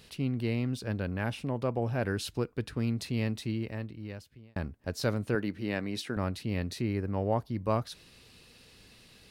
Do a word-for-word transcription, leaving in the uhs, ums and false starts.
fourteen games and a national doubleheader split between T N T and E S P N. At seven thirty p.m. Eastern on T N T, the Milwaukee Bucks